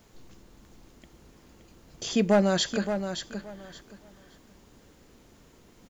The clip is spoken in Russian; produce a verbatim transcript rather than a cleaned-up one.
ебанашка